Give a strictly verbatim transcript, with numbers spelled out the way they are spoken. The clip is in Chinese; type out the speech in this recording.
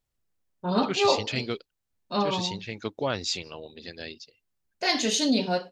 啊，就是因为形成一个，就是形嗯，成一个惯性了。我们现在已经，但只是你和